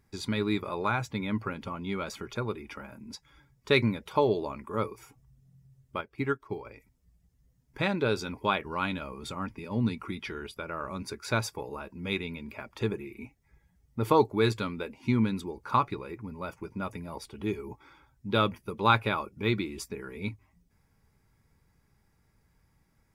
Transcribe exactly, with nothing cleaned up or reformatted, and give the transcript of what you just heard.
This may leave a lasting imprint on U S fertility trends, taking a toll on growth. By Peter Coy. Pandas and white rhinos aren't the only creatures that are unsuccessful at mating in captivity. The folk wisdom that humans will copulate when left with nothing else to do, dubbed the blackout babies theory,